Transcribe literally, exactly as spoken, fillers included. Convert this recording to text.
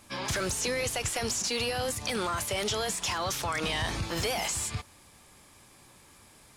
From SiriusXM Studios in Los Angeles, California, this